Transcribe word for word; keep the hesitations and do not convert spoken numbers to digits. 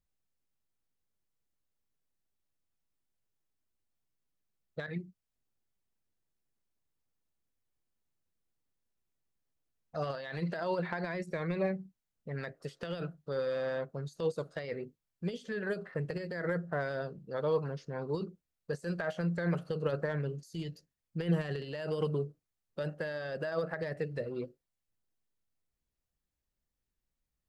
يعني اه يعني انت اول حاجة عايز تعملها انك تشتغل في في مستوصف خيري، مش للربح. انت كده كده الربح آه، يعتبر مش موجود، بس انت عشان تعمل خبرة، تعمل صيت منها لله برضه. فانت ده اول حاجة هتبدأ بيها.